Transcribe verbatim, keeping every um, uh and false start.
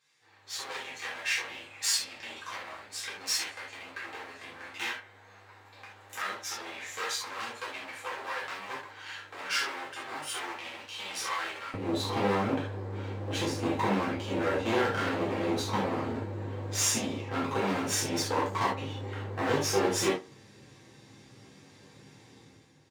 So you can actually see the commands. Let me see if I can include everything right here. Alright, so the first command, forgive me for a wide angle, I'm going to show you what to do. So the keys are use command, which is the command key right here, and we're going to use command C, and command C is for copy. Alright, so let's see.